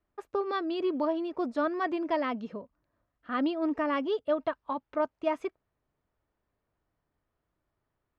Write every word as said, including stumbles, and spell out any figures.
वास्तवमा मेरी बहिनीको जन्मदिनका लागि हो। हामी उनका लागि एउटा अप्रत्याशित